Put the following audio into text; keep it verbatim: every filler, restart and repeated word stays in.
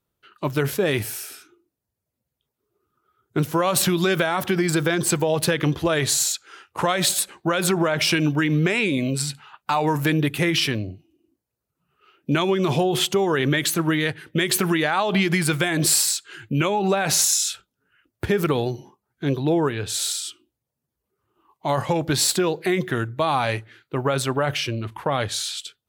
of their faith. And for us who live after these events have all taken place, Christ's resurrection remains our vindication. Knowing the whole story makes the, rea- makes the reality of these events no less pivotal and glorious. Our hope is still anchored by the resurrection of Christ.